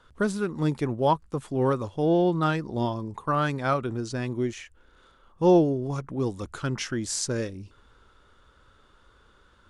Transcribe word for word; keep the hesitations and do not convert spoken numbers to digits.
President Lincoln walked the floor the whole night long, crying out in his anguish, "Oh, what will the country say?"